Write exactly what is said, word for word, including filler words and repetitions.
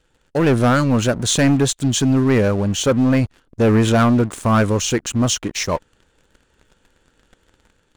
Olivain was at the same distance in the rear when suddenly there resounded five or six musket shots.